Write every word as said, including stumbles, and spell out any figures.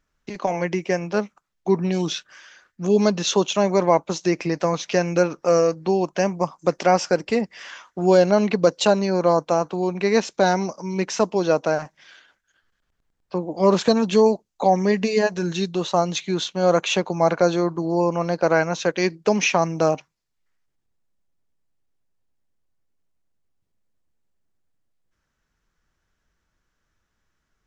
की कॉमेडी के अंदर गुड न्यूज, वो मैं दे- सोच रहा हूँ एक बार वापस देख लेता हूँ। उसके अंदर अ, दो होते हैं ब- बतरास करके। वो है ना, उनके बच्चा नहीं हो रहा होता, तो वो उनके क्या स्पैम मिक्सअप हो जाता है। तो और उसके अंदर जो कॉमेडी है दिलजीत दोसांझ की उसमें, और अक्षय कुमार का जो डुओ उन्होंने करा है ना सेट, एकदम शानदार।